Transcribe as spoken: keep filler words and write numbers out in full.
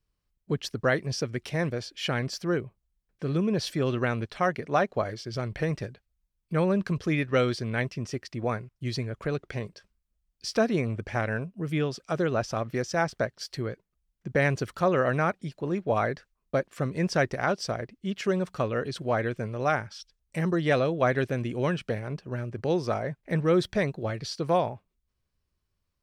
which the brightness of the canvas shines through. The luminous field around the target likewise is unpainted. Nolan completed Rose in nineteen sixty-one using acrylic paint. Studying the pattern reveals other less obvious aspects to it. The bands of color are not equally wide, but from inside to outside, each ring of color is wider than the last. Amber yellow wider than the orange band around the bullseye, and rose pink widest of all.